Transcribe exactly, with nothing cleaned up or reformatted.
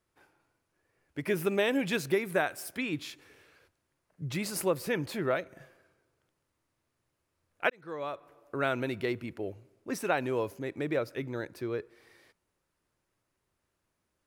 Because the man who just gave that speech, Jesus loves him too, right? I didn't grow up around many gay people, at least that I knew of. Maybe I was ignorant to it.